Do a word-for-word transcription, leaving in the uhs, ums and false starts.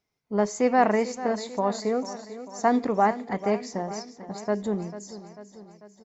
Les seves restes fòssils s'han trobat a Texas, Estats Units.